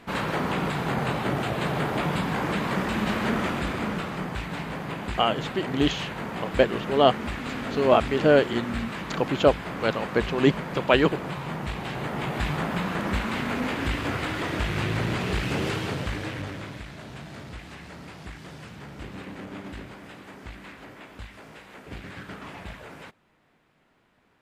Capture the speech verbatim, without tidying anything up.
Uh, speak English, not bad also lah. So I met her in coffee shop when I was patrolling Toa Payoh.